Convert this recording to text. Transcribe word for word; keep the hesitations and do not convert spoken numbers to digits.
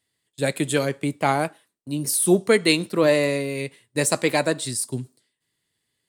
Já que o J Y P tá em super dentro é, dessa pegada disco.